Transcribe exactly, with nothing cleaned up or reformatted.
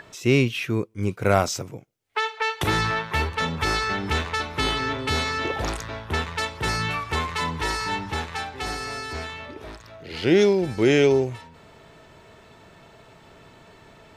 Алексеевичу Некрасову. Жил-был